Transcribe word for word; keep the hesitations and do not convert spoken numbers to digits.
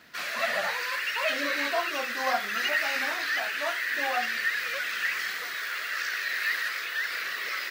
คือกูต้องด่วนด่วนมึงเข้าใจนะจอดรถด่วน